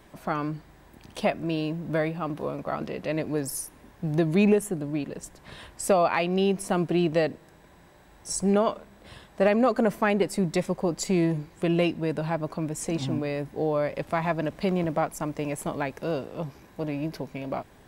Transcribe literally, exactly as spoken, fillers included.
from kept me very humble and grounded, and it was the realest of the realest. So I need somebody that's not, that I'm not going to find it too difficult to relate with or have a conversation mm. with, or if I have an opinion about something, it's not like, ugh, what are you talking about?